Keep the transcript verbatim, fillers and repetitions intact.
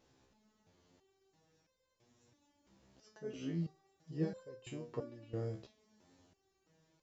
Скажи, я хочу полежать.